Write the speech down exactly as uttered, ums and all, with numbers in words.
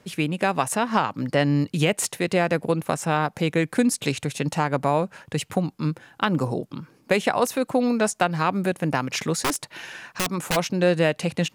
weniger Wasser haben. Denn jetzt wird ja der Grundwasserpegel künstlich durch den Tagebau, durch Pumpen angehoben. Welche Auswirkungen das dann haben wird, wenn damit Schluss ist, haben Forschende der Technischen